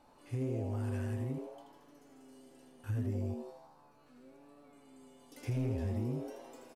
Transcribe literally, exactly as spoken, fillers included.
हे हमारा हरि हरि हे हरि